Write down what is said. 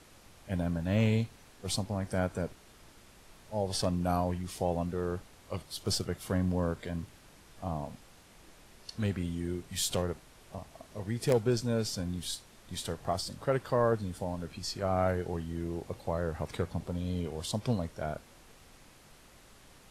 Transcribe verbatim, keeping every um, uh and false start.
an M and A or something like that, that all of a sudden now you fall under a specific framework, and um, maybe you, you start a, a retail business and you you start processing credit cards and you fall under P C I, or you acquire a healthcare company or something like that.